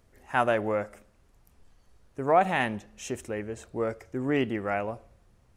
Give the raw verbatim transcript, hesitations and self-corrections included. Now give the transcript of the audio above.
How they work. The right-hand shift levers work the rear derailleur,